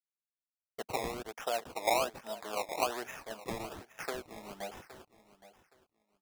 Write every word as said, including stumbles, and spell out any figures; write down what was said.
The parade attracts a large number of Irish and English trade unionists.